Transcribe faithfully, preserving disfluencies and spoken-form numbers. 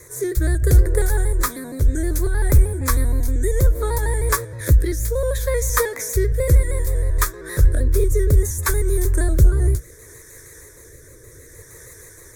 Тебя тогда не унывай, не унывай. Прислушайся к себе, обиде места не давай.